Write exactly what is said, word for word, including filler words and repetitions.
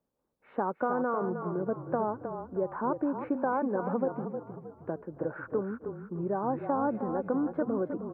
शाकानां गुणवत्ता यथापेक्षिता न भवति, तत् द्रष्टुं निराशाजनकं च भवति।